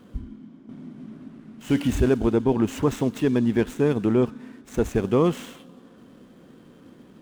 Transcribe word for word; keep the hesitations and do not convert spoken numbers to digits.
Ceux qui célèbrent d'abord le soixantième anniversaire de leur sacerdoce,